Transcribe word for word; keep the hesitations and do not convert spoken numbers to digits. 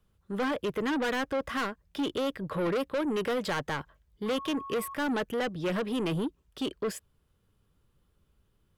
वह इतना बड़ा तो था कि एक घोड़े को निगल जाता, लेकिन इसका मतलब यह भी नहीं कि उस